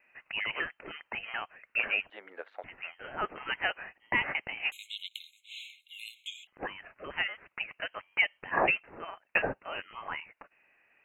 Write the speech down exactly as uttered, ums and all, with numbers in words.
mille neuf cents.